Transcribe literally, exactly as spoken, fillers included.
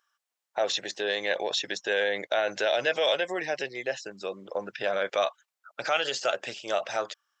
how she was doing it, what she was doing, and uh, I never I never really had any lessons on, on the piano, but I kind of just started picking up how to